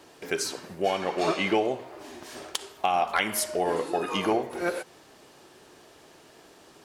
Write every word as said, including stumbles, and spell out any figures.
If it's one or eagle, uh, eins or, or eagle.